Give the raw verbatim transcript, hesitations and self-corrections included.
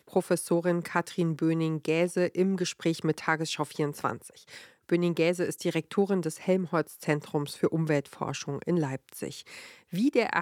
Professorin Katrin Böning-Gäse im Gespräch mit Tagesschau vierundzwanzig. Böning-Gäse ist Direktorin des Helmholtz-Zentrums für Umweltforschung in Leipzig. Wie der